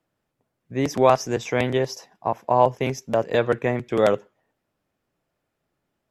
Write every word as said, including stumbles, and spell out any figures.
This was the strangest of all things that ever came to earth.